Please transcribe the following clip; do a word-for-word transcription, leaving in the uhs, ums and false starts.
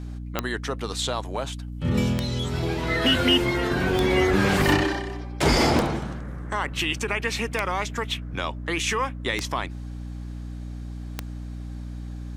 Remember your trip to the Southwest? Beep, beep. Oh, jeez, did I just hit that ostrich? No. Are you sure? Yeah, he's fine.